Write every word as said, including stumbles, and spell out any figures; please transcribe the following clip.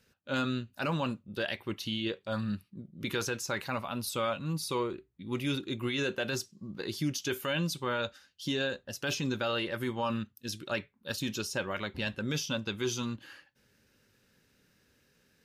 Um, I don't want the equity um, because that's like kind of uncertain. So would you agree that that is a huge difference where here, especially in the Valley, everyone is like, as you just said, right, like behind the mission and the vision.